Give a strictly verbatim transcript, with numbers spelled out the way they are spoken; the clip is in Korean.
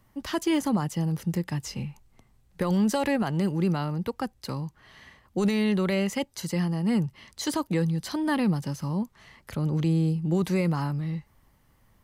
타지에서 맞이하는 분들까지 명절을 맞는 우리 마음은 똑같죠. 오늘 노래 셋 주제 하나는 추석 연휴 첫날을 맞아서 그런 우리 모두의 마음을